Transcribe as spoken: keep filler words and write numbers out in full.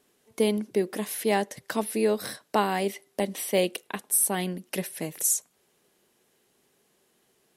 Nodyn bywgraffiad cofiwch baedd benthyg Atsain Griffiths.